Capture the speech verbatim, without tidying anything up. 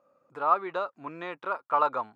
Dravida Munnetra Kazhagam.